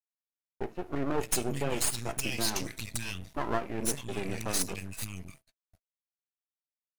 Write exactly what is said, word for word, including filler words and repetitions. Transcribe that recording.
Particularly most of the day is directly down. It's not like you're lifted in the phone book.